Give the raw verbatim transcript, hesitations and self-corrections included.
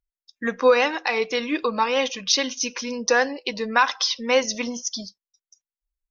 Le poème a été lu au mariage de Chelsea Clinton et de Mark Mezvinsky.